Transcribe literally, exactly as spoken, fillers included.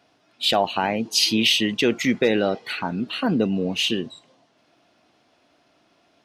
小孩其实就具备了谈判的模式。